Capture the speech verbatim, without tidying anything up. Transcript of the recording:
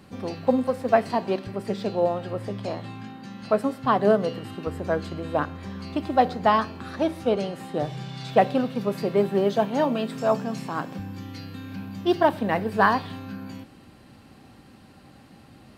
Como você vai saber que você chegou onde você quer? Quais são os parâmetros que você vai utilizar? O que, que vai te dar referência de que aquilo que você deseja realmente foi alcançado? E para finalizar,